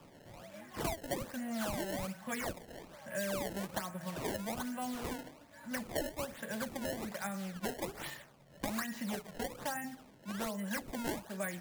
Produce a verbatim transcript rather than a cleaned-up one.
Ook een uh, project uh, in het kader van de Albanwandeling met pop-ups, huppelboten aan boekjes. Voor mensen die op de pop zijn, we willen een huppelboten waar je